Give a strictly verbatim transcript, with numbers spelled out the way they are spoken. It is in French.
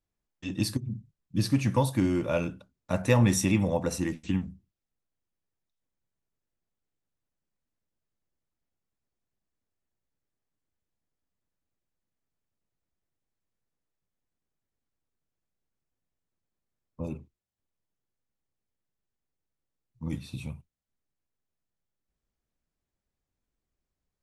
Est-ce que, est-ce que tu penses que à, à terme, les séries vont remplacer les films? Oui, oui, c'est sûr.